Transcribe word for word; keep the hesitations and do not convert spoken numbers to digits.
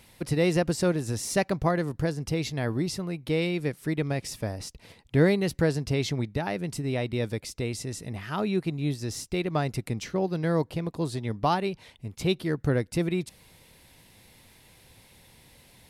Today's episode is the second part of a presentation I recently gave at Freedom X Fest. During this presentation, we dive into the idea of ecstasis and how you can use this state of mind to control the neurochemicals in your body and take your productivity